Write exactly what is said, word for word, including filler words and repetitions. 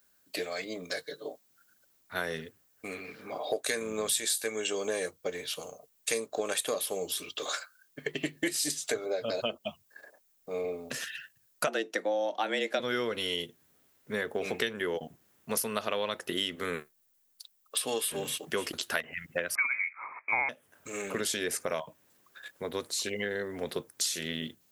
っていうのはいいんだけど、はい。うん、まあ保険のシステム上ね、やっぱりその健康な人は損をするとかいうシステムだから。うん、かといってこうアメリカのようにね、こう保険料、うん、まあそんな払わなくていい分、そうそうそう、病気大変みたいな、うん、苦しいですから、まあどっちもどっち